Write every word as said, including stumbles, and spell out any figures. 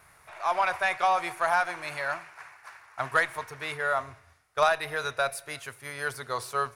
I want to thank all of you for having me here. I'm grateful to be here. I'm glad to hear that that speech a few years ago served